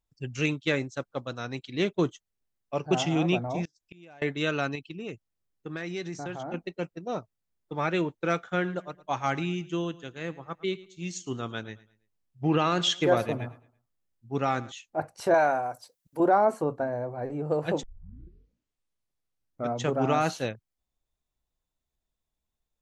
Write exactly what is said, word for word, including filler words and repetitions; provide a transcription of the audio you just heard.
Drink या इन सब का बनाने के लिए कुछ, और हाँ कुछ हाँ यूनिक बनाओ। चीज की आइडिया लाने के लिए। तो मैं ये हाँ रिसर्च हाँ। करते करते ना तुम्हारे उत्तराखंड और पहाड़ी जो जगह है वहां पे एक चीज सुना मैंने, बुरांश के क्या बारे में। सुना? बुरांश। अच्छा अच्छा, बुरांस होता है भाई वो। अच्छा। हाँ, अच्छा बुरांस। बुरास है।